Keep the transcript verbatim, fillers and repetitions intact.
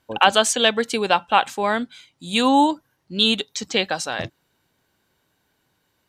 as a celebrity with a platform, you need to take a side.